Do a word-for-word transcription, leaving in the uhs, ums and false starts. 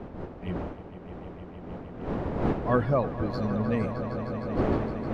Our help is in the name.